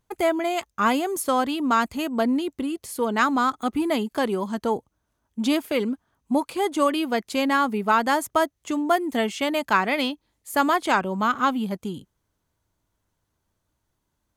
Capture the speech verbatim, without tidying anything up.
તેમણે 'આઈ am sorry માથે બન્ની પ્રીત્સોના'માં અભિનય કર્યો હતો, જે ફિલ્મ મુખ્ય જોડી વચ્ચેના વિવાદાસ્પદ ચુંબન દ્રશ્યને કારણે સમાચારોમાં આવી હતી.